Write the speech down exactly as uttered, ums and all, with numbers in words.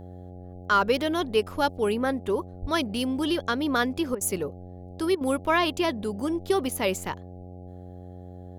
আৱেদনত দেখুওৱা পৰিমাণটো মই দিম বুলি আমি মান্তি হৈছিলোঁ। তুমি মোৰ পৰা এতিয়া দুগুণ কিয় বিচাৰিছা?